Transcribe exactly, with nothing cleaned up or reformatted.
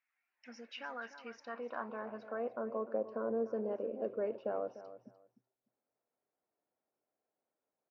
As a cellist, he studied under his great-uncle Gaetano Zanetti, a great cellist.